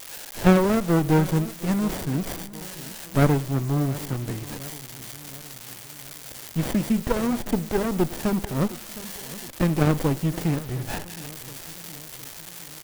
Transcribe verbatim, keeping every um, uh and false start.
However, there's an innocence that is removed from David. You see, he goes to build the temple, and God's like, you can't do that.